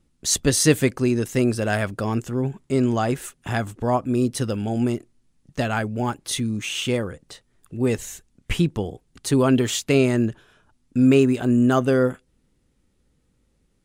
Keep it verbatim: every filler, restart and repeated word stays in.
specifically the things that I have gone through in life have brought me to the moment that I want to share it with people to understand maybe another